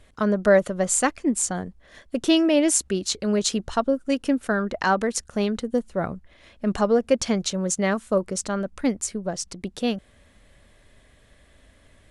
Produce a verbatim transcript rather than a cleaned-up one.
On the birth of a second son, the king made a speech in which he publicly confirmed Albert's claim to the throne, and public attention was now focused on the prince who was to be king.